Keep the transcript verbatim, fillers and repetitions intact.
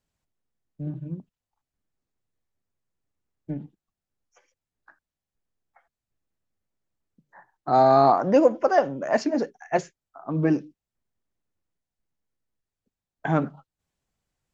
हम्म हम्म हम्म। आ, देखो पता है ऐसे में ऐस, बिल, हाँ,